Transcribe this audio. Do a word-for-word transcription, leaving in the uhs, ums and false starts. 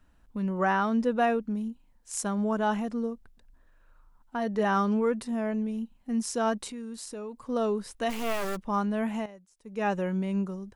when round about me somewhat I had looked, I downward turned me, and saw two so close the hair upon their heads together mingled,